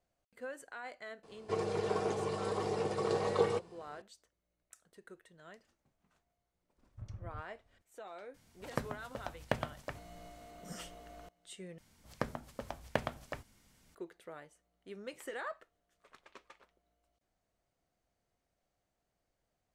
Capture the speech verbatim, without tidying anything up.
Because I am in the house, I'm obliged to cook tonight. Right, so guess what I'm having tonight? Tuna. Cooked rice. You mix it up